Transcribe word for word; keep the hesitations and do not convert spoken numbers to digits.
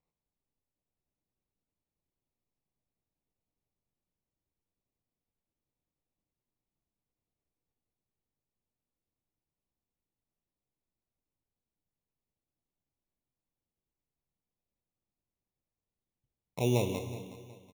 Allah Allah.